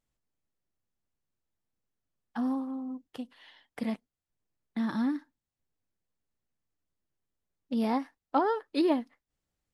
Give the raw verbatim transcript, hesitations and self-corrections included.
Oh, oke. Gerak. Nah, iya. Oh, iya.